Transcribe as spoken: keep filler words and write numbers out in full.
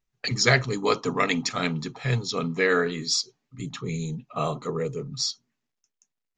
exactly what the running time depends on varies between algorithms.